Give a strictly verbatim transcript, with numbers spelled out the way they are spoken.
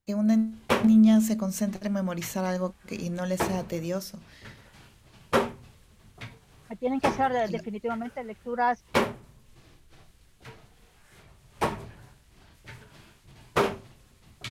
que una niña se concentre en memorizar algo que, y no le sea tedioso. Tienen que ser de, definitivamente lecturas